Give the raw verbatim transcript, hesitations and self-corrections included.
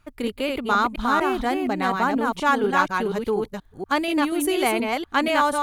ક્રિકેટમાં ભારે રન બનાવવાનું ચાલુ રાખ્યું હતું અને ન્યૂઝીલેન્ડ અને